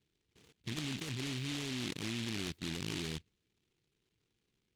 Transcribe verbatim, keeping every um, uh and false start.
방금 문자 보내주신 분 아닌지 모르겠습니다. 예.